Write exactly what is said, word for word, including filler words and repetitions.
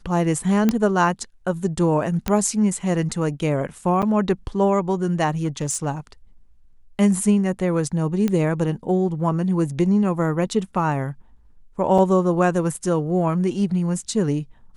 applied his hand to the latch of the door and thrusting his head into a garret far more deplorable than that he had just left, and seeing that there was nobody there but an old woman who was bending over a wretched fire, for although the weather was still warm, the evening was chilly,